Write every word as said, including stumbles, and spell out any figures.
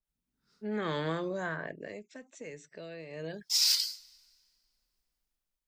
No, ma guarda, è pazzesco, vero?